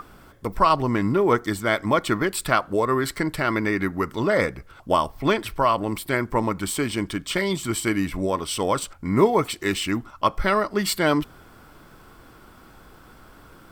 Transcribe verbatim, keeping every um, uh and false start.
The problem in Newark is that much of its tap water is contaminated with lead. While Flint's problem stemmed from a decision to change the city's water source, Newark's issue apparently stems